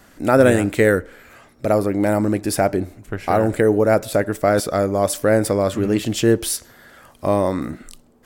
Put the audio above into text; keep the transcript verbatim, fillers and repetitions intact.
Not that yeah. I didn't care, but I was like, man, I'm going to make this happen. For sure. I don't care what I have to sacrifice. I lost friends. I lost mm-hmm. relationships. Um,